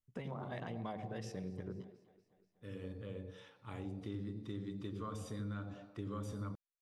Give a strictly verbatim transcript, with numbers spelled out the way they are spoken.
Tenho a, a imagem das cenas, entendeu? É, é. Aí teve, teve, teve uma cena, teve uma cena